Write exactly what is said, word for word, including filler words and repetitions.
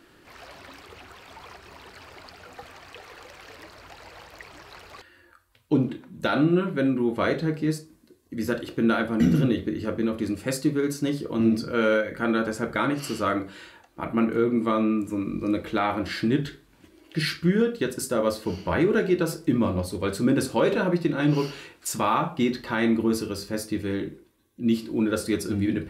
Und dann, wenn du weitergehst, wie gesagt, ich bin da einfach nicht drin. Ich bin, ich bin auf diesen Festivals nicht und äh, kann da deshalb gar nichts zu sagen. Hat man irgendwann so, so einen klaren Schnitt gespürt? Jetzt ist da was vorbei oder geht das immer noch so? Weil zumindest heute habe ich den Eindruck, zwar geht kein größeres Festival nicht, ohne dass du jetzt irgendwie eine